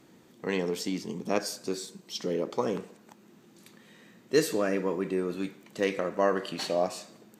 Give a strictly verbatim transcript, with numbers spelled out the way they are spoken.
or any other seasoning, but that's just straight up plain. This way, what we do is we take our barbecue sauce